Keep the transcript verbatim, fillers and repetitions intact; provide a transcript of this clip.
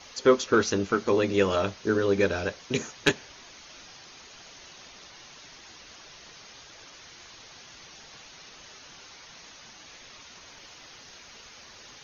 spokesperson for Caligula. You're really good at it.